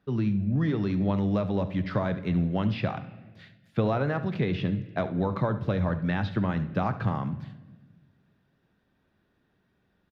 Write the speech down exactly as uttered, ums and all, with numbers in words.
really, really want to level up your tribe in one shot, fill out an application at work hard play hard mastermind dot com.